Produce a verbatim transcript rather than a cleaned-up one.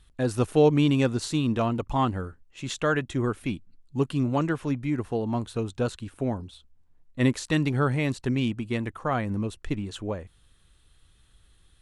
As the full meaning of the scene dawned upon her, she started to her feet, looking wonderfully beautiful amongst those dusky forms, and extending her hands to me began to cry in the most piteous way.